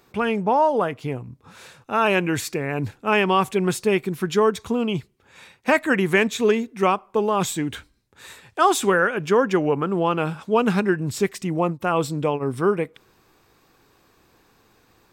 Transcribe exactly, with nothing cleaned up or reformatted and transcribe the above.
playing ball like him. I understand. I am often mistaken for George Clooney. Heckert eventually dropped the lawsuit. Elsewhere, a Georgia woman won a one hundred sixty-one thousand dollars verdict